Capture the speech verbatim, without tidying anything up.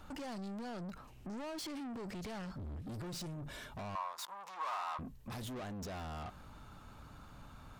행복이 아니면 무엇이 행복이랴? 음, 이것이 어, 송기와 마주 앉아